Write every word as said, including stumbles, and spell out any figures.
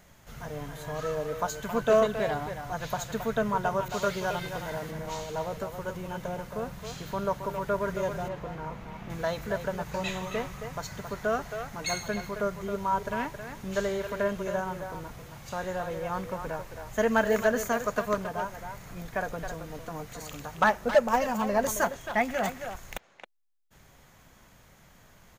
అరే సారీ అరే first photo అదే ఫస్ట్ ఫోటో మా లవర్ ఫోటో దిగాలనుకున్నారా? నేను లవర్తో ఫోటో దిగినంత వరకు ఈ ఫోన్లో ఒక్క ఫోటో కూడా దిగద్దాం అనుకున్నా. నేను లైఫ్లో ఎప్పుడైనా ఫోన్ ఉంటే ఫస్ట్ ఫోటో మా గర్ల్ ఫ్రెండ్ ఫోటో దిగి మాత్రమే ఇందులో ఏ ఫోటో అయినా దిగదాం అనుకున్నా. సారీ రా ఏమనుకోకురా. సరే మరి రేపు కలుస్తా కొత్త ఫోన్ కదా, ఇక్కడ కొంచెం మొత్తం వర్క్ చేసుకుంటా. బాయ్. ఓకే బాయ్ రా, మళ్ళీ కలుస్తా. థ్యాంక్ యూ రా.